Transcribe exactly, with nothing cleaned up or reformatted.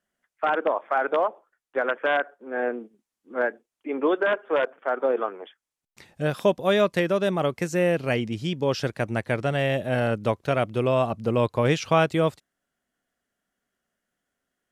فردا فردا جلسه امروز است و فردا اعلان میشه. خب آیا تعداد مراکز رایدهی با شرکت نکردن دکتر عبدالله عبدالله کاهش خواهد یافت؟